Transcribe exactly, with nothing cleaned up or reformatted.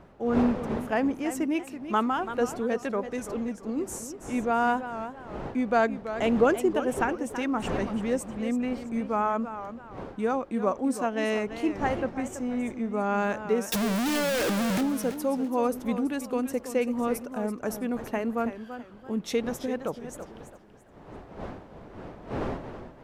Und ich freue mich irrsinnig, Mama, dass du heute da bist und mit uns über, über ein ganz interessantes Thema sprechen wirst, nämlich über, ja, über unsere Kindheit ein bisschen, über das, wie du uns erzogen hast, wie du das Ganze gesehen hast, ähm, als wir noch klein waren. Und schön, dass du heute da bist.